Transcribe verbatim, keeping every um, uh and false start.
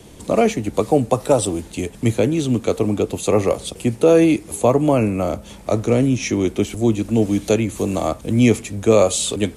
наращивать, и пока он показывает те механизмы, которыми готов сражаться. Китай формально ограничивает, то есть вводит новые тарифы на нефть, газ,